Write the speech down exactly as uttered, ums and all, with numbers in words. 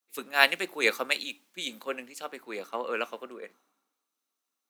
ฝึกงานนี่ไปคุยกับเขาไหมอีกผู้หญิงคนหนึ่งที่ชอบไปคุยกับเขาเออแล้วเขาก็ดูเอ็น